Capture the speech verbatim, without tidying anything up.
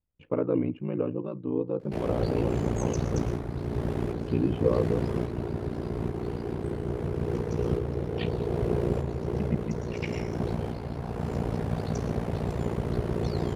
disparadamente o melhor jogador da temporada. Que ele joga.